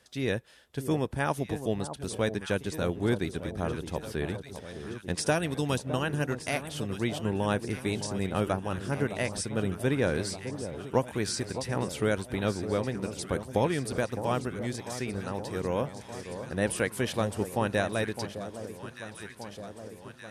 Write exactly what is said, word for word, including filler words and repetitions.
year to film a powerful performance to persuade the judges they were worthy to be part of the top thirty. And starting with almost nine hundred acts from the regional live events and then over one hundred acts submitting videos, Rockquest said the talent throughout has been overwhelming and that it spoke volumes about the vibrant music scene in Aotearoa. And Abstract Fish Lungs will find out later today.